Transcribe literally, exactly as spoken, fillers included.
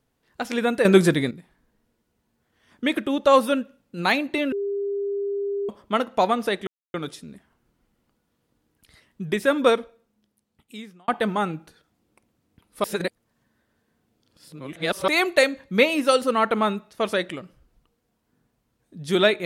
అసలు ఇదంతా ఎందుకు జరిగింది? మీకు టూ థౌజండ్ నైన్టీన్ మనకు పవన్ సైక్లోన్ వచ్చింది. December is not a month for same time May is also not a month for cyclone. July